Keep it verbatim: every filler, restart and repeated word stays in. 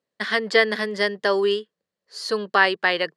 ꯍꯟꯖꯟ ꯍꯟꯖꯟ ꯇꯧꯢ, ꯁꯨꯡꯄꯥꯏ ꯄꯥꯏꯔꯛꯇꯦ꯫